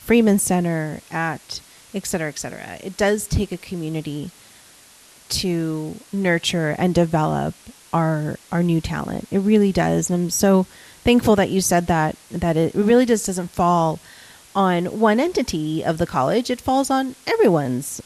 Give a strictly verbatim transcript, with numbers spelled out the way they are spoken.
Freeman Center, at et cetera, et cetera. It does take a community to nurture and develop our our new talent. It really does. And I'm so thankful that you said that, that it really just doesn't fall on one entity of the college. It falls on everyone's